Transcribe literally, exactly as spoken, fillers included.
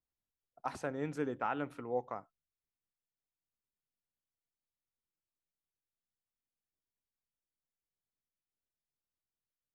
احسن ينزل يتعلم في الواقع.